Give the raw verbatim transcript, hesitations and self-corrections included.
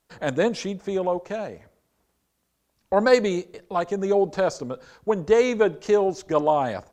and then she'd feel okay. Or maybe, like in the Old Testament, when David kills Goliath,